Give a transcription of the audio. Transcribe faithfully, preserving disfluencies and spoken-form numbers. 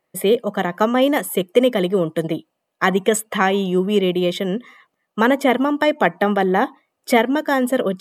చేసే ఒక రకమైన శక్తిని కలిగి ఉంటుంది. అధిక స్థాయి యూవీ రేడియేషన్ మన చర్మంపై పడటం వల్ల చర్మ క్యాన్సర్ వచ్చే